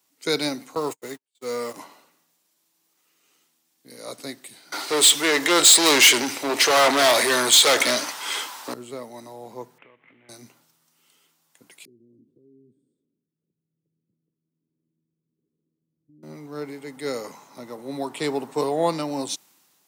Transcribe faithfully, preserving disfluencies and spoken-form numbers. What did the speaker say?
fit in perfect. So, yeah, I think this will be a good solution. We'll try them out here in a second. There's that one all hooked up, and then got the cable in place and ready to go. I got one more cable to put on, then we'll